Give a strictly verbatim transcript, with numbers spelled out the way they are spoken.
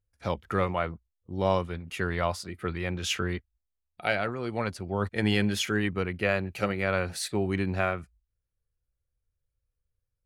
helped grow my love and curiosity for the industry. I, I really wanted to work in the industry, but again, coming out of school, we didn't have